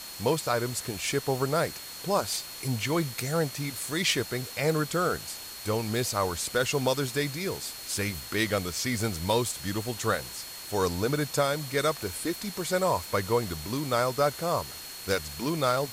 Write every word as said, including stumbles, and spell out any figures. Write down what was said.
Most items can ship overnight. Plus, enjoy guaranteed free shipping and returns. Don't miss our special Mother's Day deals. Save big on the season's most beautiful trends. For a limited time, get up to fifty percent off by going to Blue Nile dot com. That's Blue Nile